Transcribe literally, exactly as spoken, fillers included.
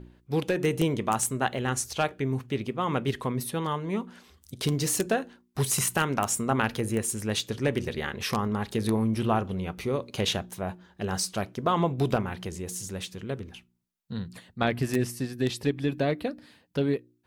Burada dediğin gibi aslında Alan Strack bir muhbir gibi ama bir komisyon almıyor. İkincisi de bu sistem de aslında merkeziyetsizleştirilebilir. Yani şu an merkezi oyuncular bunu yapıyor. Keşef ve Alan Strack gibi ama bu da merkeziyetsizleştirilebilir. Hmm. Merkeziyetsizleştirebilir derken tabii